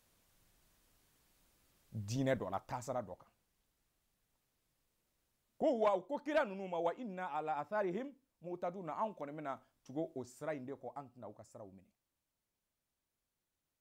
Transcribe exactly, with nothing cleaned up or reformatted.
diinɛ dɔ la taasara dɔ kan ko wa ko kira ninnu ma wa inna ala atharihim muhtaduna an kɔni bɛna tugu o sira in de kɔ an tɛna u ka siraw minɛ